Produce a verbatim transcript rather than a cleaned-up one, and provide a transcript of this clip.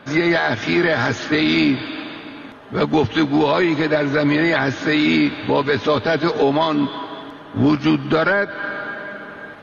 قضیه اخیر هسته‌ای و گفتگوهایی که در زمینه هسته‌ای با وساطت عمان وجود دارد